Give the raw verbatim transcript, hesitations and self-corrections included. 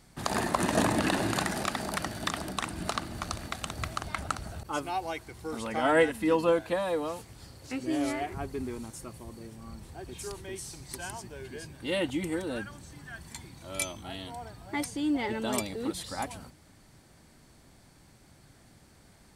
It's not like the first I was like, time all right, it feels okay. Well, yeah, I've been doing that stuff all day long. That it's, sure made some sound though, didn't it? Yeah, did you hear that? Oh man. I seen that and I'm like, oops. Put a scratch on it.